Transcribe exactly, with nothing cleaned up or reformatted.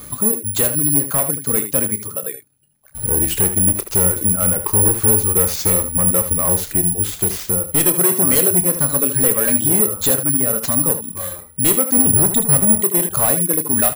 ஜெர்மனிய காவல்துறை தெரிவித்துள்ளது. Die Strecke liegt in einer Kurve, sodass man davon ausgehen muss, dass இது குறித்து மேலதிக தகவல்களை வழங்கிய ஜெர்மனிய அரசாங்கம் விபத்தில் நூற்று பதினெட்டு பேர் காயங்களுக்கு உள்ளாக